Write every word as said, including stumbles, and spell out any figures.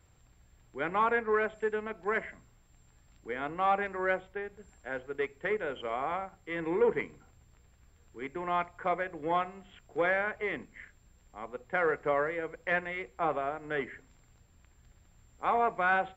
We are not interested in aggression. We are not interested, as the dictators are, in looting. We do not covet one square inch of the territory of any other nation. Our vast